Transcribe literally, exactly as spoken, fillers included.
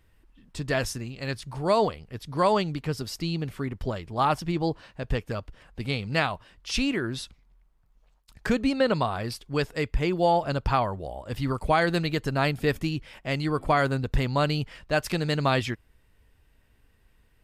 to Destiny, and it's growing. It's growing because of Steam and free-to-play. Lots of people have picked up the game. Now, cheaters could be minimized with a paywall and a power wall. If you require them to get to nine fifty and you require them to pay money, that's going to minimize your